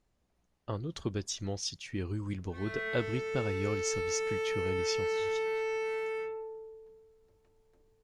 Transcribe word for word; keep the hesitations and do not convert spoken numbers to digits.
Un autre bâtiment situé rue Wilbrod abrite par ailleurs les services culturels et scientifiques.